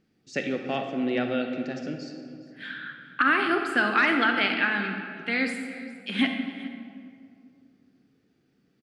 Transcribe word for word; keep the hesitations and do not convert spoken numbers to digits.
Set you apart from the other contestants? I hope so. I love it. Um, there's...